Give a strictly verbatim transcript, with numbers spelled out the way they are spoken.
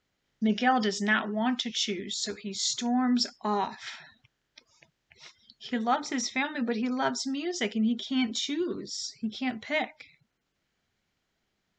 Miguel does not want to choose, so he storms off. He loves his family, but he loves music, and he can't choose. He can't pick.